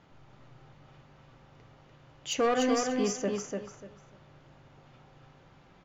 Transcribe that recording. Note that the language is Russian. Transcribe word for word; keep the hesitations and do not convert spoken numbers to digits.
черный список